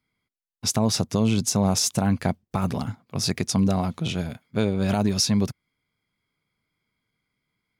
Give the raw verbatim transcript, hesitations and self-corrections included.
stalo sa to, že celá stránka padla. Proste keď som dal akože w w w bodka radio sedem bodka